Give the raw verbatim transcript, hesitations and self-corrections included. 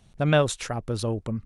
The mousetrap is open.